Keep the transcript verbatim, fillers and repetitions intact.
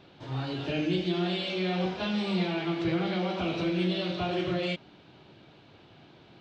Hay tres niños ahí que aguantan y a la campeona que aguanta, los tres niños ya el padre por ahí.